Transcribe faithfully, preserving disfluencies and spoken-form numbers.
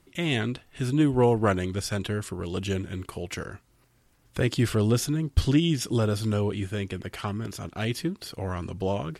and his new role running the Center for Religion and Culture. Thank you for listening. Please let us know what you think in the comments on iTunes or on the blog.